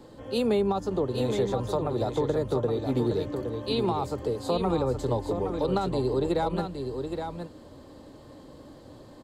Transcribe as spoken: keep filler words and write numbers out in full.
ഈ മെയ് മാസം തുടങ്ങിയതിനു ശേഷം സ്വർണ്ണവില തുടരെ തുടരെ ഇടിവിലേക്ക്. ഈ മാസത്തെ സ്വർണ്ണവില വെച്ച് നോക്കുമ്പോൾ ഒന്നാം തീയതി ഒരു ഗ്രാമിന് ഒരു ഗ്രാമിന്